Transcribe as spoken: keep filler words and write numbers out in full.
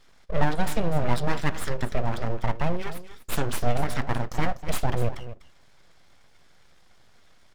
Los dos símbolos más representativos de Entrepeñas son su iglesia parroquial y su ermita.